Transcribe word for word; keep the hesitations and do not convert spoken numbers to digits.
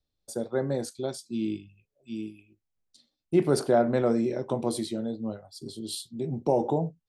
hacer remezclas y, y, y pues crear melodías, composiciones nuevas. Eso es un poco.